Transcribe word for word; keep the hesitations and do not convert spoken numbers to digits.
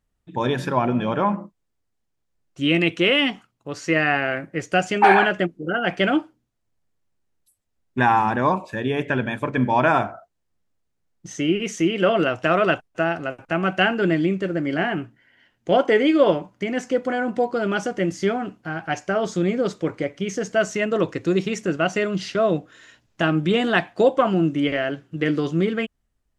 ¿Podría ser Balón de Oro? Tiene que, o sea, está haciendo buena temporada, ¿qué no? Claro, sería esta la mejor temporada. Sí, sí, lo, la, hasta ahora la está, la está matando en el Inter de Milán. Po, te digo, tienes que poner un poco de más atención a, a Estados Unidos porque aquí se está haciendo lo que tú dijiste, va a ser un show. También la Copa Mundial del dos mil veinte.